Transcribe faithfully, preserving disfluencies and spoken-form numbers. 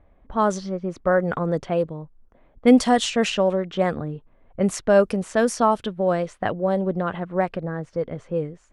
deposited his burden on the table, then touched her shoulder gently, and spoke in so soft a voice that one would not have recognized it as his.